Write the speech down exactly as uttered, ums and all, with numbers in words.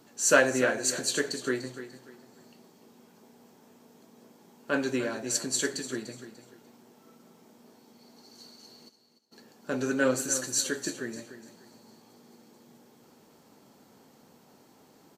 Side of the eye, this constricted breathing. Under the eye, this constricted breathing. Under the nose, this constricted breathing.